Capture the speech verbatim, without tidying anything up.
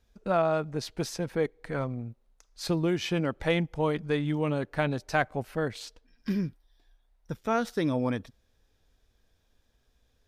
uh, the specific um, solution or pain point that you want to kind of tackle first? The first thing I wanted to